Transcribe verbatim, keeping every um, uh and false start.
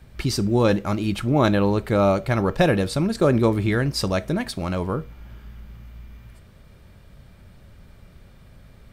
piece of wood on each one, it'll look uh, kind of repetitive. So I'm going to go ahead and go over here and select the next one over.